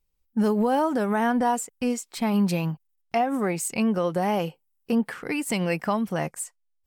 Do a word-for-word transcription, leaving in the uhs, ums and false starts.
The world around us is changing every single day, increasingly complex.